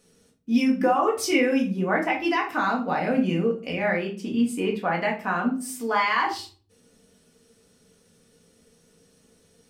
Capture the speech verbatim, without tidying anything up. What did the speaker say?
You go to youaretechy.com, Y O U A R E T E C H Y dot com slash